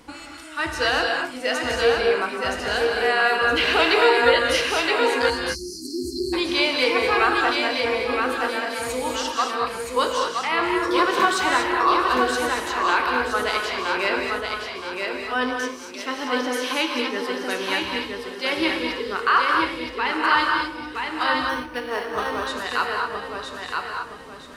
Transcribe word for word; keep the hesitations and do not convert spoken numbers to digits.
Heute, diese erstmal Serie gemacht hatte, ähm, und ich muss mit, und ich muss mit. Die Gel-Lege gemacht, die Gel-Lege gemacht, weil ich so Schrott gefurzt. Ähm, ich habe jetzt mal Shellac gekauft, ich habe Shellac, Shellac, das war der echte Lege, das war der echte Lege. Und ich weiß nicht, das hält nicht mehr so bei mir. Der hier riecht immer ab, der hier riecht beiden Seiten, und dann halt mal schnell ab, mal schnell ab.